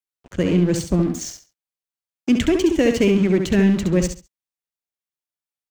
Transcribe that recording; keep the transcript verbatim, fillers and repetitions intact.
in response. In twenty thirteen, he returned to West